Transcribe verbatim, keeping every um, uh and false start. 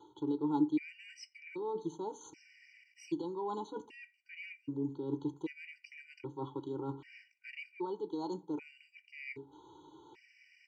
chalecos antifuego, quizás. Si tengo buena suerte, un búnker que esté bajo tierra. Igual de quedar enterrado.